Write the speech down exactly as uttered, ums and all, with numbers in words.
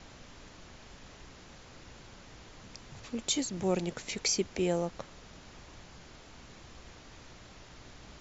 включи сборник фиксипелок